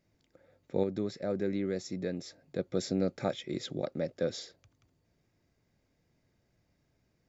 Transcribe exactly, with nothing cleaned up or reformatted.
for those elderly residents the personal touch is what matters